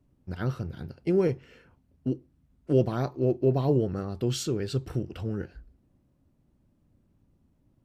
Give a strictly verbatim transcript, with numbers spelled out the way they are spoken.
难很难的，因为我我把我我把我们啊都视为是普通人。